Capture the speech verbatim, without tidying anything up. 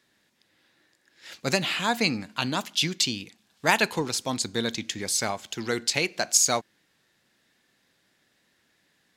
But then having enough duty, radical responsibility to yourself to rotate that self